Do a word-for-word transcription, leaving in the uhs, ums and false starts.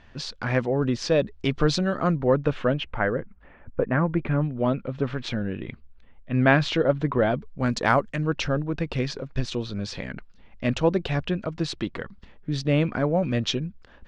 was, I have already said, a prisoner on board the French pirate, but now become one of the fraternity. And Master of the Grab went out and returned with a case of pistols in his hand, and told the captain of the Speaker, whose name I won't mention,